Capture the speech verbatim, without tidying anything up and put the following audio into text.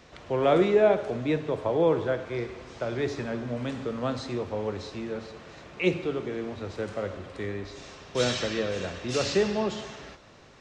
por la vida con viento a favor, ya que tal vez en algún momento no han sido favorecidas. Esto es lo que debemos hacer para que ustedes puedan salir adelante. Y lo hacemos